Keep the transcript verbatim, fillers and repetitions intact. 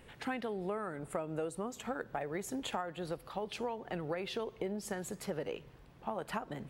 trying to learn from those most hurt by recent charges of cultural and racial insensitivity. Paula Tutman